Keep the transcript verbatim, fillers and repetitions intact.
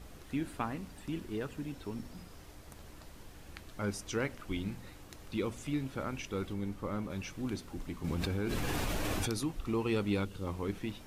Viel Feind, viel eher für die Tunden? Als Drag Queen, die auf vielen Veranstaltungen vor allem ein schwules Publikum unterhält, versucht Gloria Viagra häufig,